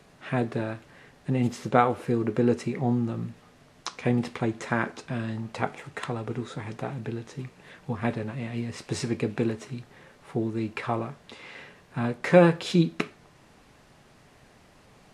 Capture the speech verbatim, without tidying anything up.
had uh, an Enter the Battlefield ability on them. Came into play tapped and tapped for colour, but also had that ability, or had an, a, a specific ability for the colour. Uh, Kerr Keep